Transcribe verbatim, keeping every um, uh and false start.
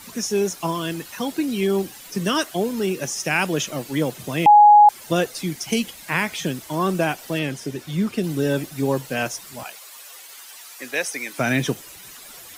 focuses on helping you to not only establish a real plan, but to take action on that plan so that you can live your best life. Investing in financial